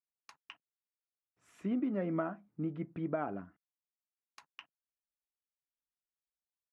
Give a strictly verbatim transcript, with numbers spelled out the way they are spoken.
Simbi nyaima nigi pi bala.